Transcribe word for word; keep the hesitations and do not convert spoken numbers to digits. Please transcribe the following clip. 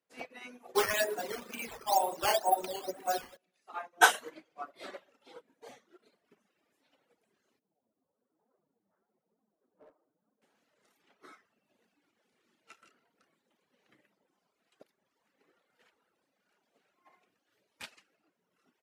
this evening with a new piece called Let All Multiply Silence.